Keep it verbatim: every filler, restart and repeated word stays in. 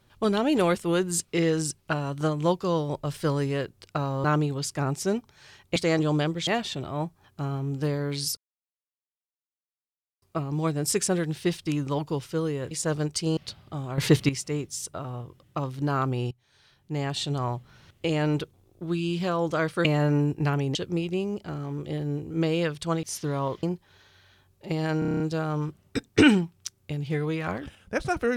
Well, NAMI Northwoods is uh, the local affiliate of NAMI Wisconsin. Its annual membership national. Um, there's uh, more than six hundred fifty local affiliates, seventeen uh, or fifty states uh, of NAMI national. And we held our first NAMI meeting um, in May of twenty throughout, and um, and here we are. That's not very